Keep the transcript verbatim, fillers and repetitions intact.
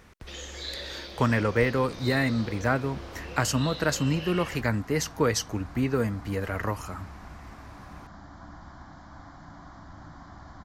Con el overo ya embridado, asomó tras un ídolo gigantesco esculpido en piedra roja.